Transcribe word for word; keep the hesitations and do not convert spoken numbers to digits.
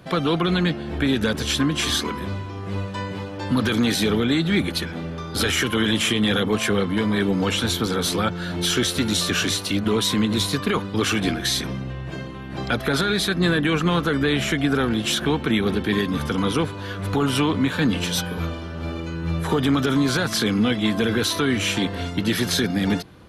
подобранными передаточными числами. Модернизировали и двигатель. За счет увеличения рабочего объема его мощность возросла с шестидесяти шести до семидесяти трёх лошадиных сил. Отказались от ненадежного тогда еще гидравлического привода передних тормозов в пользу механического. В ходе модернизации многие дорогостоящие и дефицитные материалы